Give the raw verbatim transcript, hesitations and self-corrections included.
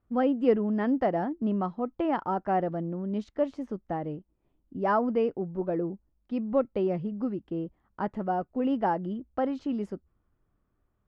ವೈದ್ಯರು ನಂತರ ನಿಮ್ಮ ಹೊಟ್ಟೆಯ ಆಕಾರವನ್ನು ನಿಷ್ಕರ್ಷಿಸುತ್ತಾರೆ, ಯಾವುದೇ ಉಬ್ಬುಗಳು, ಕಿಬ್ಬೊಟ್ಟೆಯ ಹಿಗ್ಗುವಿಕೆ ಅಥವಾ ಕುಳಿಗಾಗಿ ಪರಿಶೀಲಿಸುತ್ತಾರೆ.